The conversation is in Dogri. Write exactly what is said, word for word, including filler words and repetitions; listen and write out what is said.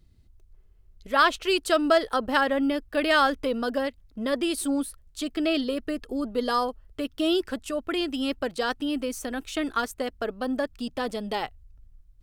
राश्ट्री चंबल अभयारण्य घड़ियाल ते मगर, नदी सूँस, चिकने लेपित ऊदबिलाव ते केईं खचोपड़ें दियें प्रजातियें दे संरक्षण आस्तै प्रबंधत कीता जंदा ऐ।